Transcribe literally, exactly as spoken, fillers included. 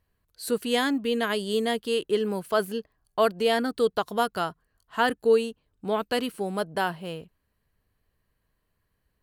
سفیان بن عیینہ کے علم وفضل اور دیانت وتقویٰ کا ہر کوئی معترف ومداح ہے۔